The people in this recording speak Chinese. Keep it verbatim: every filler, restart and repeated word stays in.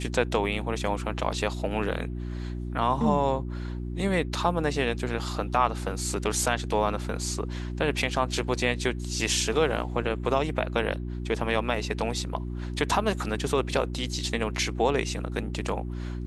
就在抖音或者小红书上找一些红人，然后。嗯因为他们那些人就是很大的粉丝，都是三十多万的粉丝，但是平常直播间就几十个人或者不到一百个人，就他们要卖一些东西嘛，就他们可能就做的比较低级，是那种直播类型的，跟你这种